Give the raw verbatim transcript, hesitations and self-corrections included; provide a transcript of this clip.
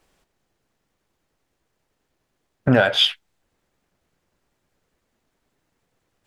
Nuts.